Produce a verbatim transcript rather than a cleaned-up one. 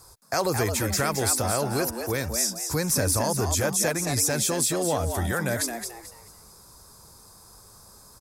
Elevate your travel style with Quince. Quince has all the jet-setting essentials you'll want for your next